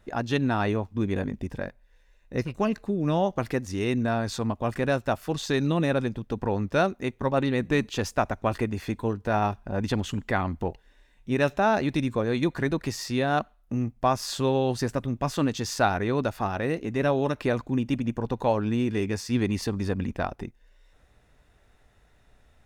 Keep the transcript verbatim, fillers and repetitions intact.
a gennaio duemilaventitré. E sì. Qualcuno, qualche azienda, insomma qualche realtà forse non era del tutto pronta e probabilmente c'è stata qualche difficoltà eh, diciamo sul campo. In realtà io ti dico, io credo che sia un passo, sia stato un passo necessario da fare ed era ora che alcuni tipi di protocolli legacy venissero disabilitati.